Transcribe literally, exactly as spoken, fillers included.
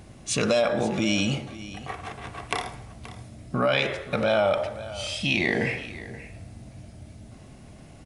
So that will be right about here.